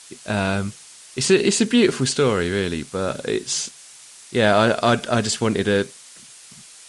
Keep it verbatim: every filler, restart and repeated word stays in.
Um, it's a it's a beautiful story, really, but it's yeah. I I, I just wanted a